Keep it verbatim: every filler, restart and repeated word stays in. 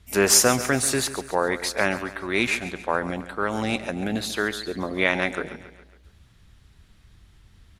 The San Francisco Parks and Recreation Department currently administers the Mariana Green.